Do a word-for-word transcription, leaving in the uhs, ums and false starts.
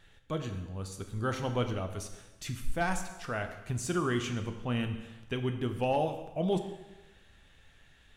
Budget analysts, the Congressional Budget Office, to fast-track consideration of a plan that would devolve almost